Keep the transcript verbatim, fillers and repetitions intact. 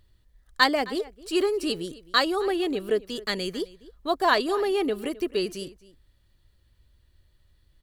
అలాగే చిరంజీవి అయోమయ నివృత్తి అనేది ఒక అయోమయ నివృత్తి పేజీ.